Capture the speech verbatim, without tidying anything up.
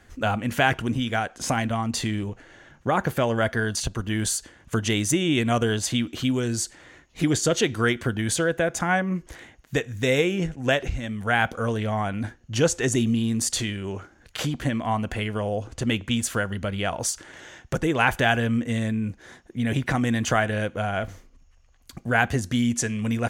Um, in fact, when he got signed on to Rockefeller Records to produce for Jay-Z and others, he he was he was such a great producer at that time that they let him rap early on just as a means to keep him on the payroll to make beats for everybody else. But they laughed at him in, you know, he'd come in and try to uh, rap his beats. And when he left